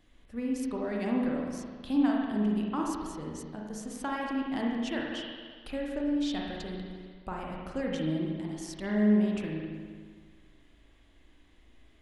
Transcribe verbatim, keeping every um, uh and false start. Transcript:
Three score young girls came out under the auspices of the society and the church, carefully shepherded by a clergyman and a stern matron.